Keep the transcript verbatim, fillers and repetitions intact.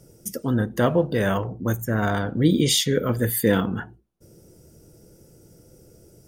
On the double bill with the reissue of the film.